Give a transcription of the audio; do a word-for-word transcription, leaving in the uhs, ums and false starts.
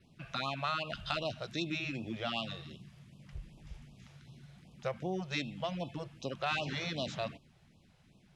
तामान अर्हति वीर भुजान तपो दिव्यं पुत्र का जेन सत्